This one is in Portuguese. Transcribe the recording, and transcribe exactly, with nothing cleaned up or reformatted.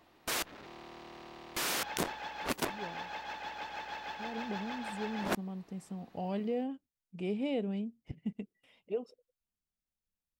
Caramba, onze anos na manutenção. Olha, guerreiro, hein? Eu